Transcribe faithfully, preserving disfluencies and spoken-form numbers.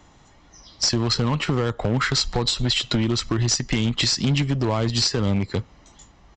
Se você não tiver conchas, pode substituí-las por recipientes individuais de cerâmica.